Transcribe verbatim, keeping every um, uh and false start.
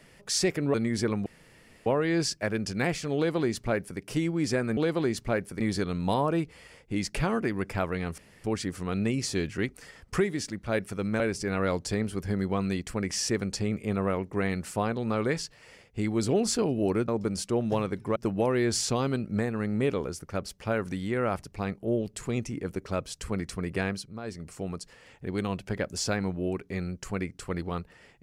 Second row, the New Zealand Warriors. At international level, he's played for the Kiwis, and the level he's played for the New Zealand Māori. He's currently recovering, unfortunately, from a knee surgery. Previously played for the latest N R L teams, with whom he won the twenty seventeen N R L Grand Final, no less. He was also awarded Melbourne Storm one of the great, the Warriors' Simon Mannering Medal as the club's Player of the Year after playing all twenty of the club's twenty twenty games. Amazing performance. And he went on to pick up the same award in twenty twenty-one.